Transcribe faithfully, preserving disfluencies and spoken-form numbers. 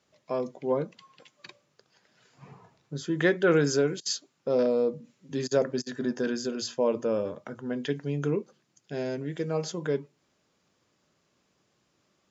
arc one. Once we get the results, uh, these are basically the results for the augmented mean group, and we can also get